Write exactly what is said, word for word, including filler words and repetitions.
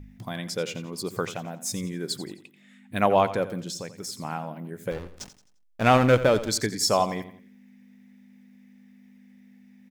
planning session was the first time I'd seen you this week. And I walked up and just like the smile on your face. And I don't know if that was just because you saw me